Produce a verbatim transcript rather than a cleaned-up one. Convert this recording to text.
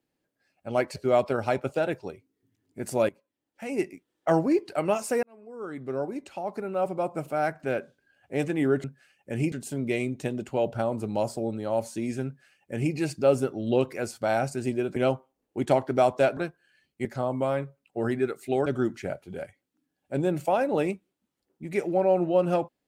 and like to go out there hypothetically. It's like, hey, are we, I'm not saying I'm worried, but are we talking enough about the fact that Anthony Richardson and Richardson gained ten to twelve pounds of muscle in the offseason, and he just doesn't look as fast as he did it? You know, we talked about that in the combine, or he did at Florida group chat today. And then finally, you get one-on-one help